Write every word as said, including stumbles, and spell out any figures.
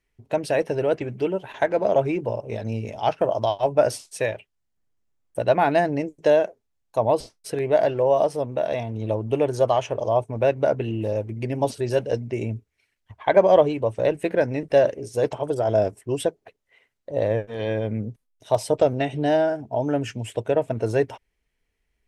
كام ساعتها دلوقتي بالدولار؟ حاجة بقى رهيبة، يعني عشر أضعاف بقى السعر. فده معناه إن أنت كمصري بقى، اللي هو أصلا بقى يعني لو الدولار زاد عشر أضعاف، ما بالك بقى بال- بالجنيه المصري زاد قد إيه؟ حاجة بقى رهيبة. فهي الفكرة إن أنت إزاي تحافظ على فلوسك، آم، خاصة إن إحنا عملة مش مستقرة، فأنت إزاي